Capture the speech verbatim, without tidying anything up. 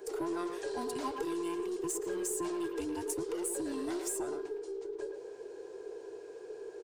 Kummer und erbringe Liebesgrüße, ich bin dazu passiv.